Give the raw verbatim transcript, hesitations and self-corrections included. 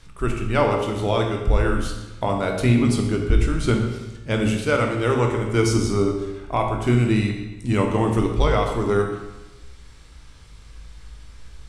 Christian Yelich. There's a lot of good players on that team and some good pitchers. And, and as you said, I mean, they're looking at this as an opportunity, you know, going for the playoffs where they're